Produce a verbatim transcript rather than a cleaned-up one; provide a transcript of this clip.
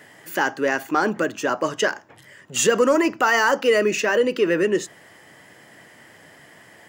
सातवें आसमान पर जा पहुंचा जब उन्होंने पाया कि नैमिषारण्य के विभिन्न